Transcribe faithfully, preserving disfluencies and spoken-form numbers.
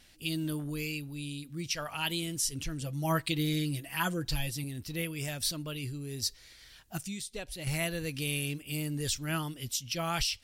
in the way we reach our audience in terms of marketing and advertising. And today we have somebody who is a few steps ahead of the game in this realm. It's Josh